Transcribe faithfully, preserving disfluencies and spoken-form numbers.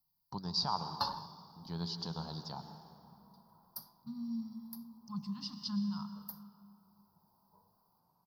不能下楼梯，你觉得是真的还是假的？嗯，我觉得是真的。